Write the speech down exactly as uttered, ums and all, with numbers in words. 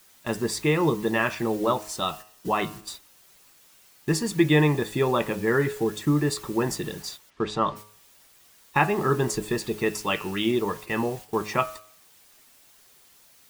as the scale of the national wealth suck widens. This is beginning to feel like a very fortuitous coincidence for some. Having urban sophisticates like Reed or Kimmel or Chuck